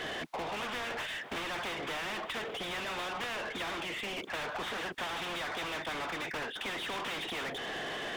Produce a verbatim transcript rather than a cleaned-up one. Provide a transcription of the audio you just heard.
කොහොමද මේ රටේ දැනට තියෙනවද යම්කිසි කුසලතාවයක් එහෙම නැත්නම් අපි මේක ස්කිල් ෂෝටේජ් කියලා